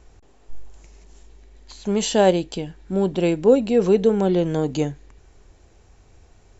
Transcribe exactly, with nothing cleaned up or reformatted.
смешарики мудрые боги выдумали ноги